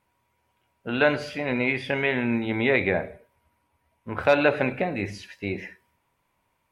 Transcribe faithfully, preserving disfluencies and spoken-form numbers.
Llan sin n yismilen yemyagen, mxallafen kan deg tseftit.